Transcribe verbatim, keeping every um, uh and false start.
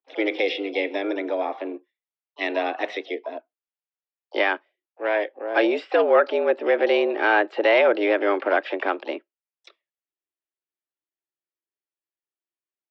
communication you gave them and then go off and, and uh, execute that. Yeah. Right, right. Are you still working with Riveting uh, today, or do you have your own production company?